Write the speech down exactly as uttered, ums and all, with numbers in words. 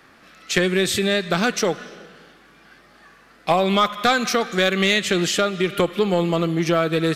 çevresine daha çok almaktan çok vermeye çalışan bir toplum olmanın mücadelesi